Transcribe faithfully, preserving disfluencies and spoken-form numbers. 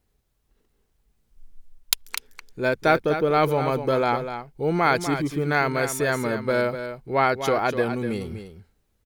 Le takpekpe la vɔ megbe la, womatsi ƒiƒi na ame sia ame be woatsɔ aɖe nu mee.